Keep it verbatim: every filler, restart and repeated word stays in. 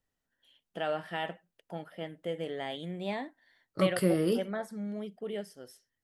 trabajar con gente de la India, pero Ok. con temas muy curiosos.